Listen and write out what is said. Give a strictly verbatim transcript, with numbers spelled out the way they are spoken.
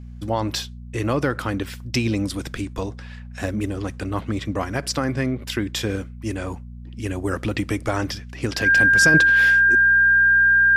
want in other kind of dealings with people, um, you know, like the not meeting Brian Epstein thing, through to, you know, you know, we're a bloody big band, he'll take ten percent.